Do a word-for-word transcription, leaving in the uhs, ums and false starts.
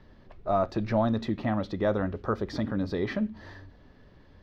uh, to join the two cameras together into perfect synchronization.